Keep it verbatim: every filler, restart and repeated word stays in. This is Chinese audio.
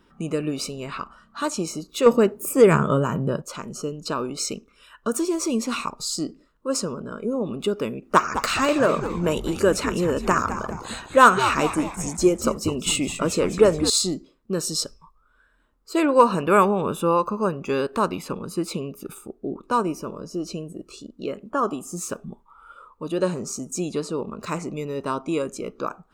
你的旅行也好，它其实就会自然而然的产生教育性，而这件事情是好事。为什么呢？因为我们就等于打开了每一个产业的大门，让孩子直接走进去，而且认识那是什么。所以如果很多人问我说 Coco 你觉得到底什么是亲子服务，到底什么是亲子体验，到底是什么，我觉得很实际，就是我们开始面对到第二阶段，